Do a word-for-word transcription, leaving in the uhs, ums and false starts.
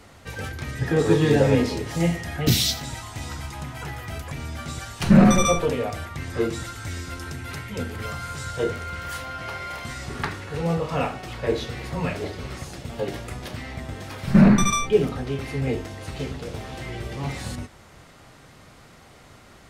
ひゃくろくじゅうダメージですね。はい。ハードカトレア。はい。にを取ります。はい。ロマンドハラ。はい。さんまい出てきます。はい。家の果実メイルつけておきます。